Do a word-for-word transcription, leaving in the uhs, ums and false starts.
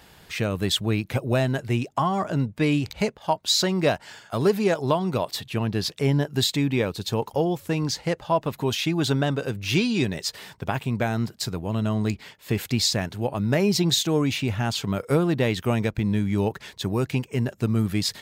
Show this week when the R and B hip-hop singer Olivia Longot joined us in the studio to talk all things hip-hop. Of course, she was a member of G-Unit, the backing band to the one and only fifty cent. What amazing story she has from her early days growing up in New York to working in the movies